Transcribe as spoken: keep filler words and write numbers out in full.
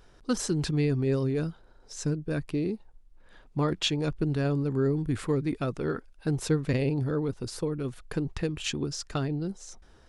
"Listen to me, Amelia," said Becky, marching up and down the room before the other and surveying her with a sort of contemptuous kindness.